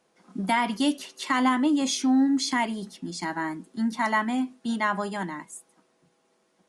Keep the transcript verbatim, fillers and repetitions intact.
در یک کلمه شوم شریک میشوند. این کلمه بینوایان است.